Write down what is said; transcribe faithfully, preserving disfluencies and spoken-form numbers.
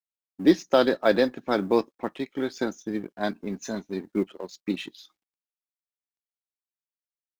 This study identified both particularly sensitive and insensitive groups of species.